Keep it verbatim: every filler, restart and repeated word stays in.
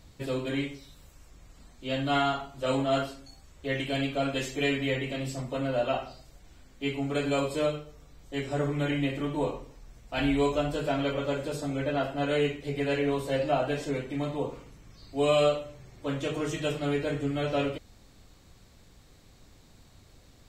चौधरी यांना जाऊन आज या ठिकाणी काल दशक्रिया विधी या ठिकाणी संपन्न झाला। एक उंबरजगावचं एक हरहुन्नरी नेतृत्व आणि युवकांचं चांगल्या प्रकारचं संघटन असणारं एक ठेकेदारी व्यवसायातलं आदर्श व्यक्तिमत्व व पंचक्रोशीतच नव्हे तर जुन्नर तालुक्यात